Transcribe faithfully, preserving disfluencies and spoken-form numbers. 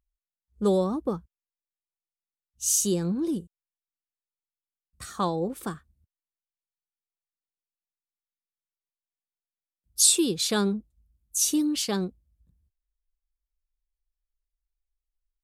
萝卜，行李，头发。去声、轻声。